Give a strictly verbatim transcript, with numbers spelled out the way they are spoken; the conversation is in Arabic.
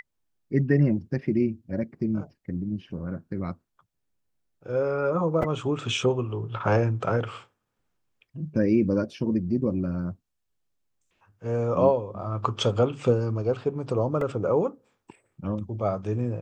ايه الدنيا مختفي ليه؟ بقالك كتير ما بتتكلمش ولا بتبعت. آه، هو بقى مشغول في الشغل والحياة انت عارف. انت ايه بدأت شغل جديد ولا اه ولا- آه، انا كنت شغال في مجال خدمة العملاء في الاول، اه وبعدين